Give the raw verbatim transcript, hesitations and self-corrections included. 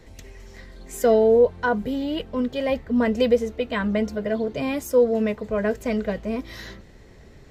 सो so, अभी उनके like monthly basis पे कैंपेन्स वगैरह होते हैं, सो so वो मेरे को प्रोडक्ट सेंड करते हैं।